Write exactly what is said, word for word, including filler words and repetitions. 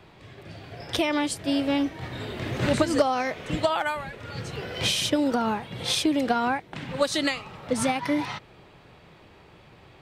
Cameron Steven. Shooting guard. Shooting guard, all right. What about you? Shooting guard. Shooting guard. What's your name? Zachary.